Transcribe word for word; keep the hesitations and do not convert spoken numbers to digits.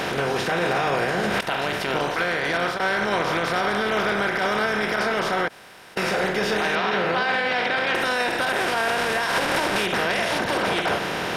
Me gusta el helado, ¿eh? Está muy chulo. Hombre, ya lo sabemos. Lo saben los del Mercadona de mi casa, lo saben. ¿Saben qué es el helado, no? Madre mía, creo que esto debe estar desmadrando ya un poquito, ¿eh? Un poquito.